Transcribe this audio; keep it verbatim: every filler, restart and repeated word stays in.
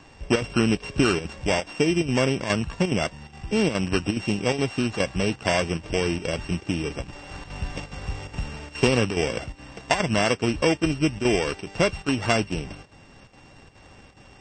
restroom experience while saving money on cleanup and reducing illnesses that may cause employee absenteeism. SaniDoor automatically opens the door to touch-free hygiene.